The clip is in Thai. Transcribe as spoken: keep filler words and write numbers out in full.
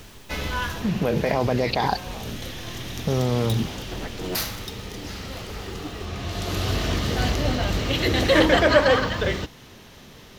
เหมือนไปเอาบรรยากาศอืม